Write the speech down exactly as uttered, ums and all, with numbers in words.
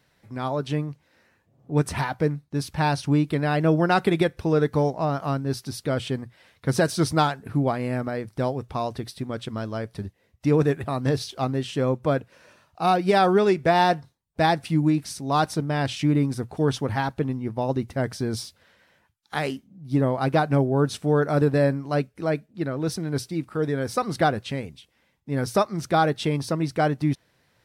acknowledging what's happened this past week. And I know we're not going to get political on, on this discussion because that's just not who I am. I've dealt with politics too much in my life to deal with it on this, on this show. But uh, yeah, really bad, bad few weeks, lots of mass shootings. Of course, what happened in Uvalde, Texas, I, you know, I got no words for it other than like, like, you know, listening to Steve Kerr, you know, something's got to change, you know, something's got to change. Somebody's got to do